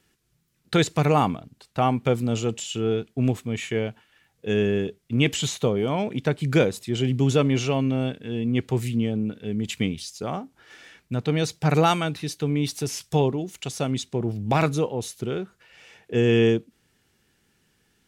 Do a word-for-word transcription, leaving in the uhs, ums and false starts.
to jest parlament. Tam pewne rzeczy, umówmy się, nie przystoją i taki gest, jeżeli był zamierzony, nie powinien mieć miejsca. Natomiast parlament jest to miejsce sporów, czasami sporów bardzo ostrych.